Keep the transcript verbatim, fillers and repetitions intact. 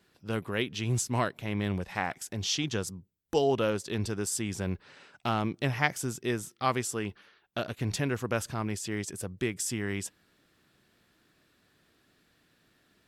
the great Jean Smart came in with Hacks, and she just bulldozed into this season. Um, and Hacks is, is obviously a, a contender for Best Comedy Series. It's a big series.